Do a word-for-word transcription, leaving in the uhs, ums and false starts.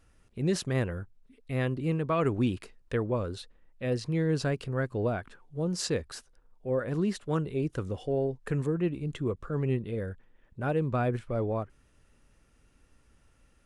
In this manner, and in about a week, there was, as near as I can recollect, one-sixth, or at least one-eighth of the whole converted into a permanent air, not imbibed by water.